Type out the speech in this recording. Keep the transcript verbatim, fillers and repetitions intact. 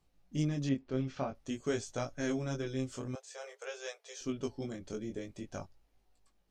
In Egitto, infatti, questa è una delle informazioni presenti sul documento d'identità.